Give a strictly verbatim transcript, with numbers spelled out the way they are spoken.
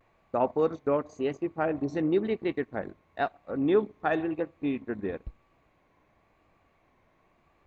toppers.csv file. This is a newly created file. A, a new file will get created there.